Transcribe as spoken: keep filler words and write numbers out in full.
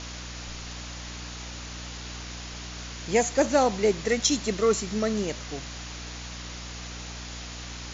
Я сказал, блядь, дрочить и бросить монетку.